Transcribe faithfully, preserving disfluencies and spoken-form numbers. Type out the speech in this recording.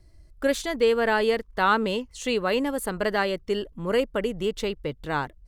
கிருஷ்ணதேவராயர் தாமே ஸ்ரீ வைணவ சம்பிரதாயத்தில் முறைப்படி தீட்சை பெற்றார்.